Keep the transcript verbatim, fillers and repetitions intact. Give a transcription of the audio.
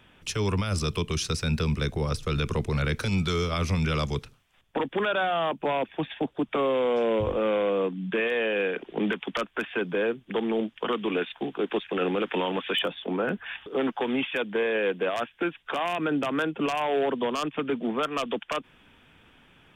Ce urmează totuși să se întâmple cu o astfel de propunere? Când ajunge la vot? Propunerea a fost făcută de un deputat P S D, domnul Rădulescu, că îi pot spune numele, până la urmă să-și asume, în comisia de, de astăzi, ca amendament la o ordonanță de guvern adoptat